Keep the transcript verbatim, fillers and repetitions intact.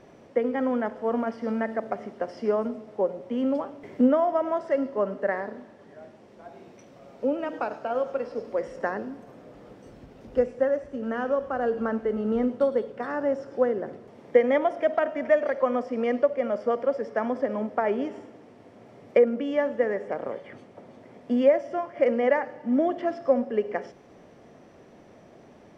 tengan una formación, una capacitación continua. No vamos a encontrar un apartado presupuestal que esté destinado para el mantenimiento de cada escuela. Tenemos que partir del reconocimiento que nosotros estamos en un país en vías de desarrollo y eso genera muchas complicaciones.